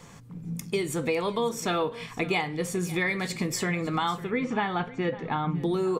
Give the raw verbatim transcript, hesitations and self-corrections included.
is available. So again, this is very much concerning the mouth. The reason I left it um, blue